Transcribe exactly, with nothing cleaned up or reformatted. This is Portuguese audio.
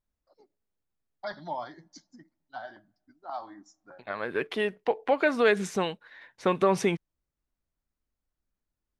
Aí morre. Tipo assim, cara, é muito bizarro isso, né? Ah, mas é que pou- poucas doenças são, são tão sensíveis.